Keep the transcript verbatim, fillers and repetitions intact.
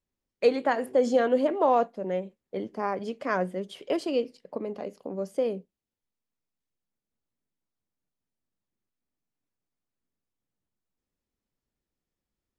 Ele tá estagiando remoto, né? Ele tá de casa. Eu, te- eu cheguei a comentar isso com você?